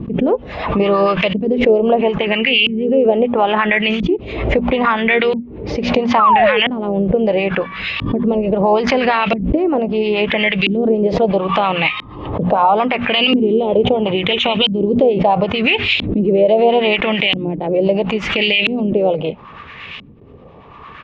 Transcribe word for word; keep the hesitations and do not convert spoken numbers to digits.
ఇట్లు మీరు పెద్ద పెద్ద షోరూమ్లోకి వెళ్తే కనుక ఈజీగా ఇవన్నీ ట్వెల్వ్ హండ్రెడ్ నుంచి fifteen hundred sixteen seventeen hundred అలా ఉంటుంది రేటు. బట్ మనకి ఇక్కడ హోల్సేల్ కాబట్టి మనకి ఎయిట్ హండ్రెడ్ బిలో రేంజెస్లో దొరుకుతూ ఉన్నాయి. కావాలంటే ఎక్కడైనా మీరు వెళ్ళి అడిగి చూడండి, రీటైల్ షాప్లో దొరుకుతాయి. కాబట్టి ఇవి మీకు వేరే వేరే రేటు ఉంటాయి అనమాట. వీళ్ళ దగ్గర తీసుకెళ్ళేవి ఉంటాయి వాళ్ళకి.